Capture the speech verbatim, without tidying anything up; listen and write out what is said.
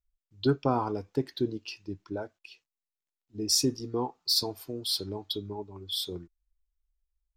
De par la tectonique des plaques, les sédiments s'enfoncent lentement dans le sol.